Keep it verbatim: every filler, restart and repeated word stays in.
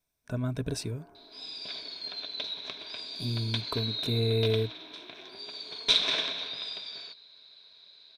está más depresivo. Y con que